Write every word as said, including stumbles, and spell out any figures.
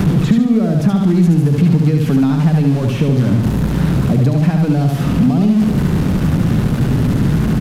Two uh, top reasons that people give for not having more children. I don't have enough money,